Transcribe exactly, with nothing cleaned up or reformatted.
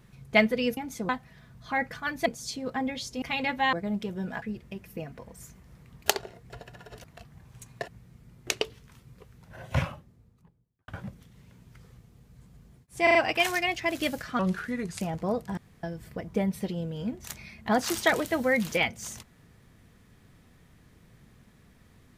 densities and so hard concepts to understand. Kind of a, we're going to give them concrete examples. So again, we're going to try to give a concrete example of, of what density means. Now let's just start with the word dense.